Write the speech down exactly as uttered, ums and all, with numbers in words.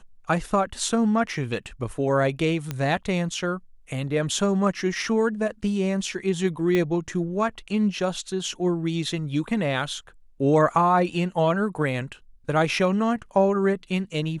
I thought so much of it before I gave that answer, and am so much assured that the answer is agreeable to what in justice or reason you can ask, or I in honor grant, that I shall not alter it in any